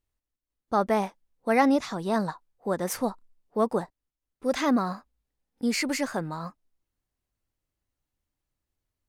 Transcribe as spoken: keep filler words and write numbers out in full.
宝贝，我让你讨厌了，我的错，我滚。不太忙，你是不是很忙？